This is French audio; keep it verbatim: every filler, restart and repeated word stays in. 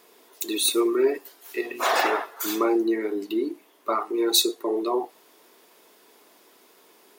Du sommet, Erica Magnelli parvient cependant